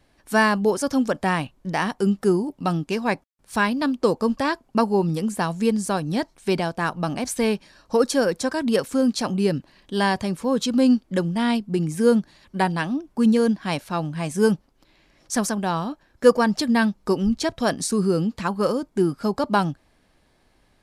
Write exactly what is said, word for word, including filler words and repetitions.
và Bộ Giao thông Vận tải đã ứng cứu bằng kế hoạch phái năm tổ công tác bao gồm những giáo viên giỏi nhất về đào tạo bằng ép xê hỗ trợ cho các địa phương trọng điểm là Thành phố Hồ Chí Minh, Đồng Nai, Bình Dương, Đà Nẵng, Quy Nhơn, Hải Phòng, Hải Dương. Song song đó, cơ quan chức năng cũng chấp thuận xu hướng tháo gỡ từ khâu cấp bằng.